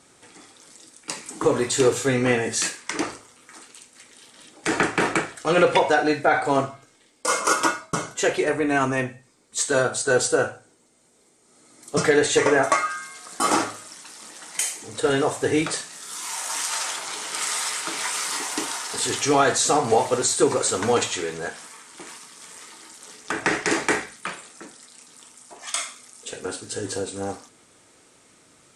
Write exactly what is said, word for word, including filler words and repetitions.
Probably two or three minutes. I'm going to pop that lid back on. Check it every now and then. Stir, stir, stir. Okay, let's check it out. I'm turning off the heat. It's just dried somewhat, but it's still got some moisture in there. Check mashed potatoes now.